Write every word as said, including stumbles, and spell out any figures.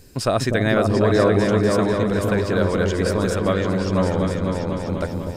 No sa asi tak najviac hovorí, ale keď samotní predstavitelia hovoria, že vyslovene sa bavíme možno o tak